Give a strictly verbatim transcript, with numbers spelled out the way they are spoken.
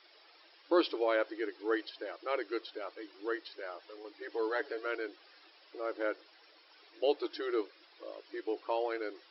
First of all, I have to get a great staff, not a good staff, a great staff. And when people are recommending, you know, I've had multitude of uh, people calling and